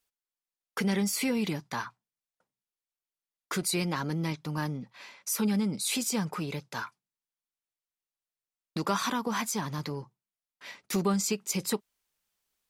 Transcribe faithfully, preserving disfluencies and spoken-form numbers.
그날은 수요일이었다. 그 주의 남은 날 동안 소녀는 쉬지 않고 일했다. 누가 하라고 하지 않아도 두 번씩 재촉